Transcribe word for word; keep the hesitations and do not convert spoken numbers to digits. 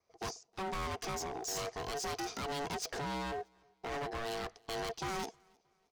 Just in the cousin circle, it's like, I mean, it's cool, when we're growing up, and like, yeah,